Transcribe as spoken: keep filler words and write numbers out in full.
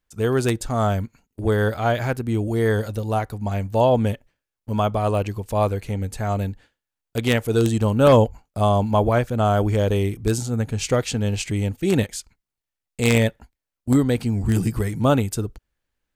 There was a time where I had to be aware of the lack of my involvement when my biological father came in town. And again, for those of you who don't know, um, my wife and I, we had a business in the construction industry in Phoenix, and we were making really great money to the